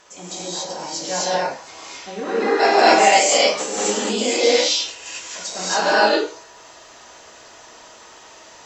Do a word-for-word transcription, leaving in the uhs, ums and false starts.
and chin together. Now you remember what I said, sneeze-ish. It's from above.